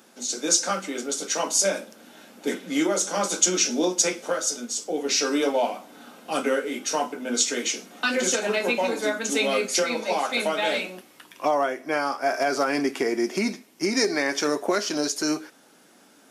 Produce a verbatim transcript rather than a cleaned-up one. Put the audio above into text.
to this country, as Mister Trump said, the U S Constitution will take precedence over Sharia law under a Trump administration. Understood, and I think he was referencing to, uh, the extreme, Clark, extreme vetting. All right, now, as I indicated, he he didn't answer a question as to